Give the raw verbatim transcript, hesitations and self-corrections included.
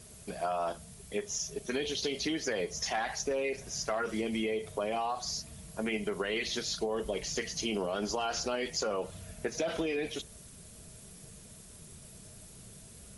Uh, it's it's an interesting Tuesday. It's tax day. It's the start of the N B A playoffs. I mean, the Rays just scored like sixteen runs last night, so it's definitely an interesting